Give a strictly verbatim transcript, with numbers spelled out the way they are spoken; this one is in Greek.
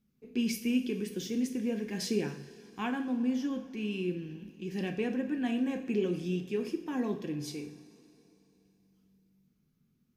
πίστη και εμπιστοσύνη στη διαδικασία. Άρα νομίζω ότι η θεραπεία πρέπει να είναι επιλογή και όχι παρότρινση.